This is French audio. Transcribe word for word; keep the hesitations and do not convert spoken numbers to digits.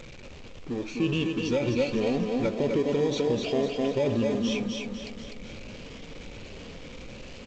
Pour Philippe Zarifian, la compétence comprend trois dimensions.